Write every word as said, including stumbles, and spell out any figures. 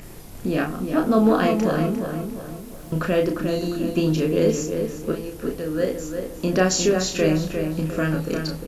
Yeah, yeah. Not normal item. Incredibly dangerous when you put the words industrial strength in front of it.